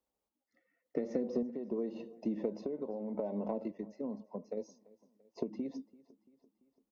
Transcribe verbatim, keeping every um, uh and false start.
Deshalb sind wir durch die Verzögerungen beim Ratifizierungsprozess zutiefst